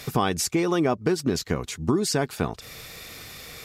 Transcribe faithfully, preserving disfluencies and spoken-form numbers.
Scaling Up business coach Bruce Eckfeldt.